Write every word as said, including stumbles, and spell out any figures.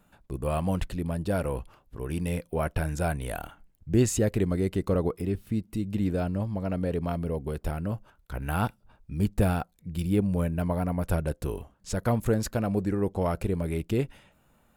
thutha wa Mount Kilimanjaro bũrũri-inĩ wa Tanzania. Base ya kĩrĩma gĩkĩ ĩkoragwo ĩrĩ fiti ngiri ithano magana merĩ ma mĩrongo ĩtano kana mita ngiri ĩmwe na magana matandatũ. Circumference kana mũthiũrũrũko wa kĩrĩma gĩkĩ